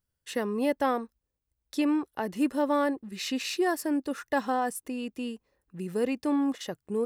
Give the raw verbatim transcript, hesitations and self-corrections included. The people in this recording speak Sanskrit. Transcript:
क्षम्यताम्, किम् अधि भवान् विशिष्य असन्तुष्टः अस्ति इति विवरितुं शक्नोति वा?